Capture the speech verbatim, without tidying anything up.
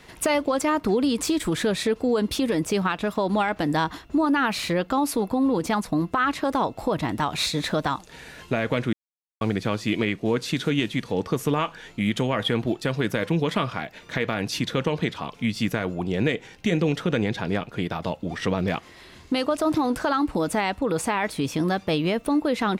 在国家独立基础设施顾问批准计划之后，墨尔本的莫纳什高速公路将从八车道扩展到十车道。来关注方面的消息，美国汽车业巨头特斯拉于周二宣布，将会在中国上海开办汽车装配厂，预计在五年内，电动车的年产量可以达到五十万辆。美国总统特朗普在布鲁塞尔举行的北约峰会上